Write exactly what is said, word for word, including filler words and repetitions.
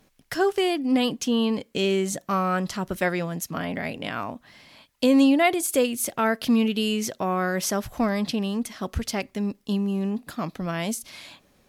COVID nineteen is on top of everyone's mind right now. In the United States, our communities are self-quarantining to help protect the immune compromised.